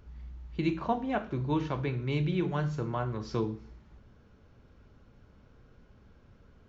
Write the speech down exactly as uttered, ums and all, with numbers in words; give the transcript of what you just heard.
he did call me up to go shopping maybe once a month or so